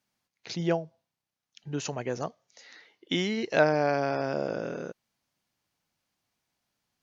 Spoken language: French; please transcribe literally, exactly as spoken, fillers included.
clients de son magasin et euh,